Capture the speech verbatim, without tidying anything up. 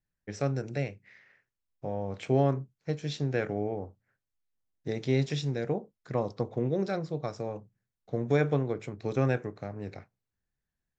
썼는데 어 조언해 주신 대로 얘기해 주신 대로 그런 어떤 공공장소 가서 공부해 보는 걸 좀 도전해 볼까 합니다.